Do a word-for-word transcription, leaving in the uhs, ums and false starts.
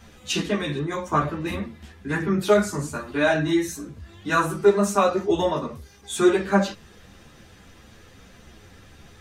Çekemedin, yok farkındayım. Rapim traksın sen, real değilsin. Yazdıklarına sadık olamadın. Söyle kaç...